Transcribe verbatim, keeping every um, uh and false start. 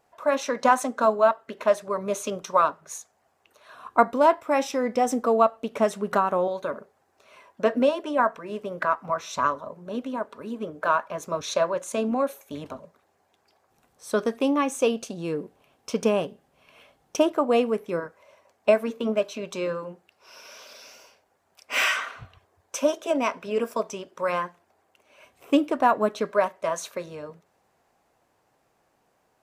pressure doesn't go up because we're missing drugs. Our blood pressure doesn't go up because we got older. But maybe our breathing got more shallow. Maybe our breathing got, as Moshe would say, more feeble. So the thing I say to you today, take away with your everything that you do. Take in that beautiful deep breath. Think about what your breath does for you.